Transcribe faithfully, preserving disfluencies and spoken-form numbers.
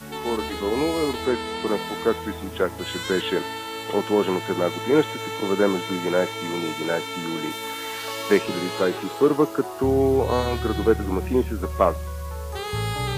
поради вълнова. Европейското първенство, както и се очакваше, беше отложено с една година. Ще се проведе между единайсети юни и единайсети юли две хиляди двайсет и първа, като а, градовете домакини се запазват.